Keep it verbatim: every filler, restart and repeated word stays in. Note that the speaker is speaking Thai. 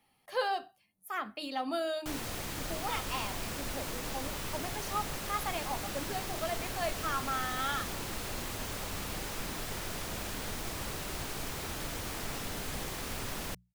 คือสามปีแล้วมึงกูแอบแอบคือผมเขาเขาไม่ค่อยชอบกล้าแสดงออกกับเพื่อนๆกูก็เลยไม่เคยพามา